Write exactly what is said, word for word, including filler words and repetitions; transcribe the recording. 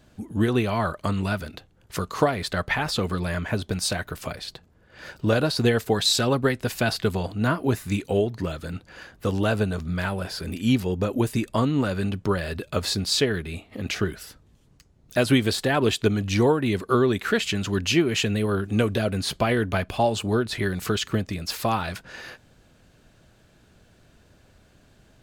really are unleavened, for Christ, our Passover lamb, has been sacrificed. Let us therefore celebrate the festival not with the old leaven, the leaven of malice and evil, but with the unleavened bread of sincerity and truth. As we've established, the majority of early Christians were Jewish, and they were no doubt inspired by Paul's words here in First Corinthians five.